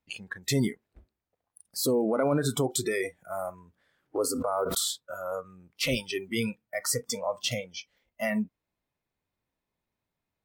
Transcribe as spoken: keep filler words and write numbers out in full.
you can continue. So what I wanted to talk today um, was about um, change and being accepting of change. And